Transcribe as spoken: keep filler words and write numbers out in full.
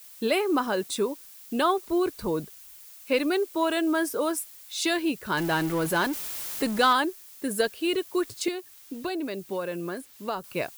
لیہہ محل چھُ نو پور تھوٚد، ہیٚرمٮ۪ن پورن منٛز اوس شٲہی خاندان روزان، تہٕ گان تہٕ ذخیرٕ کُٹھۍ چھِ بۄنمٮ۪ن پورن منٛز واقعہ۔